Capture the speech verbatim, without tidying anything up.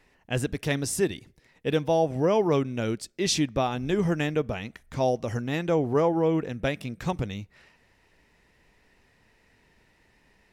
As it became a city, it involved railroad notes issued by a new Hernando bank called the Hernando Railroad and Banking Company,